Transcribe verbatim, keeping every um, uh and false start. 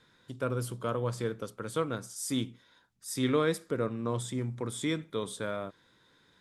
quitar de su cargo a ciertas personas. Sí, sí lo es, pero no cien por ciento. O sea,